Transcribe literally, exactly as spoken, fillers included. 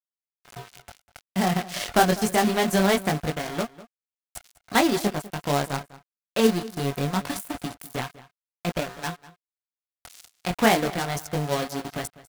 Quando ci stiamo di mezzo noi è sempre bello. Ma gli dice questa cosa e gli chiede: ma questa tizia è bella? È quello che a me sconvolge di questa